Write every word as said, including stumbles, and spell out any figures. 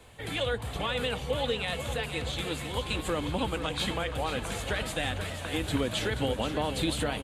Fielder, Twyman holding at second. She was looking for a moment like she might want to stretch that into a triple. One ball, two strikes.